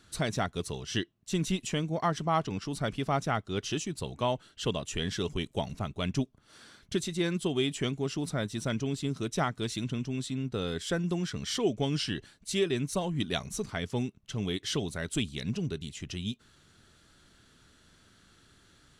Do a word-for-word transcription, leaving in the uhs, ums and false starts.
菜价格走势，近期全国二十八种蔬菜批发价格持续走高，受到全社会广泛关注。这期间，作为全国蔬菜集散中心和价格形成中心的山东省寿光市接连遭遇两次台风，成为受灾最严重的地区之一。